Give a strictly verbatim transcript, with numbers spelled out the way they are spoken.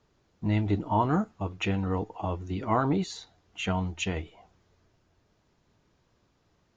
Named in honor of General of the Armies John J.